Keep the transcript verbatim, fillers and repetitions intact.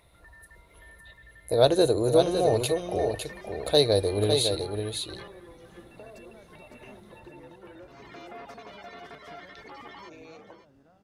ある程度うどんも結構結構海外で売れるし売れるし